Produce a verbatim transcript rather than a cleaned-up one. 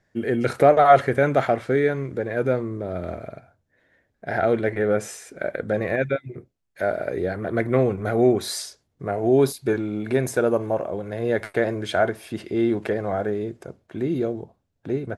اللي اخترع الختان ده حرفيا بني ادم، آه، هقول لك ايه بس، آه، بني ادم، آه، يعني مجنون مهووس مهووس بالجنس لدى المرأة، وان هي كائن مش عارف فيه ايه وكائن عليه ايه. طب ليه يابا؟ ليه؟